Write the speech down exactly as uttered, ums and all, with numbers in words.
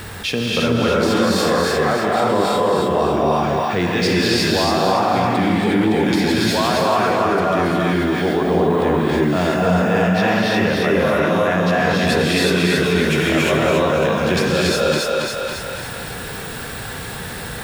But I went to I would know why. Hey, this is why we do what we do. This is why we do what we're going to do. And you said you said the future. I love that. Just